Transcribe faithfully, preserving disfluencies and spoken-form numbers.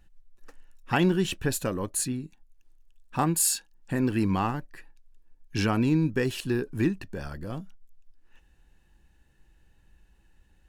Heinrich Pestalozzi, Hans-Henry Mark, Janine Bächle-Wildberger,